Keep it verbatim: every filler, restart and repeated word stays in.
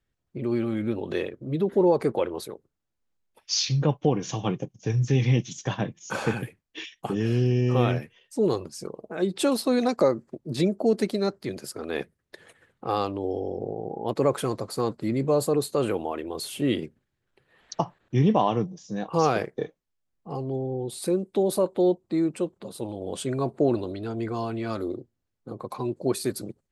いろいろいるので、見どころは結構ありますよ。シンガポールサファリとか全然イメージつかないですね。はい。あ、ええはい。そうなんですよ。一応そういうなんか人工的なっていうんですかね。あの、アトラクションがたくさんあって、ユニバーサル・スタジオもありますし、あ、ユニバーあるんですね、あそこはい。って。あの、セントーサ島っていうちょっとそのシンガポールの南側にあるなんか観光施設